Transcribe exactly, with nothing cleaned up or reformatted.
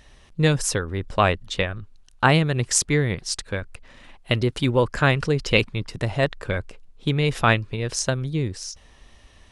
"No, sir," replied Jim. "I am an experienced cook, and if you will kindly take me to the head cook, he may find me of some use."